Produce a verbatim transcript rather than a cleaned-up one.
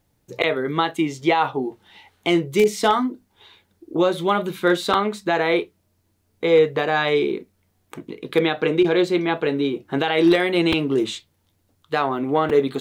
ever, Matisyahu. And this song was one of the first songs that I uh, that I que me aprendí, how do you say me aprendí, and that I learned in English. That one, one day, because